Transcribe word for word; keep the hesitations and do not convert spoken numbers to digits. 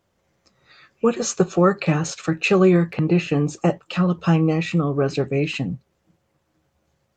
What is the forecast for chillier conditions at Calapine National Reservation?